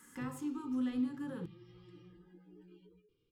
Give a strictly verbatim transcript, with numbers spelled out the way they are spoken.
गासैबो बुलायनो गोरों